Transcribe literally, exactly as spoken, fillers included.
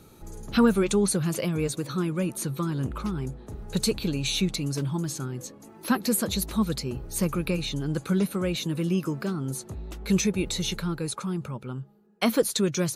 However, it also has areas with high rates of violent crime, particularly shootings and homicides. Factors such as poverty, segregation, and the proliferation of illegal guns contribute to Chicago's crime problem. Efforts to address